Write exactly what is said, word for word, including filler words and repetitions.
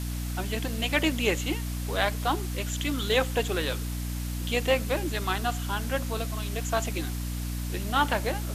আমি যেহেতু নেগেটিভ দিয়েছি ও একদম এক্সট্রিম লেফটে চলে যাবে, গিয়ে দেখবে যে মাইনাস হান্ড্রেড বলে কোনো ইন্ডেক্স আছে কিনা, যদি না থাকে